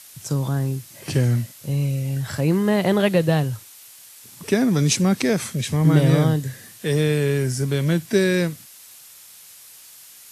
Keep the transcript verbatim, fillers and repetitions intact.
צהריים. כן. חיים אין רגע דל. כן, אבל נשמע כיף, נשמע מעניין. מאוד. זה באמת...